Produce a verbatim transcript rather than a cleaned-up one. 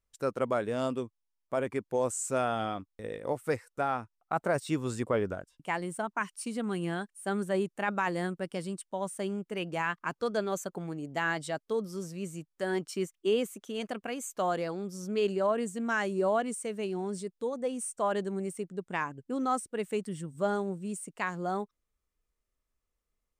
está trabalhando para que possa é, ofertar atrativos de qualidade. Carlinhos, a partir de amanhã, estamos aí trabalhando para que a gente possa entregar a toda a nossa comunidade, a todos os visitantes, esse que entra para a história, um dos melhores e maiores réveillons de toda a história do município do Prado. E o nosso prefeito Gilvão, o vice Carlão,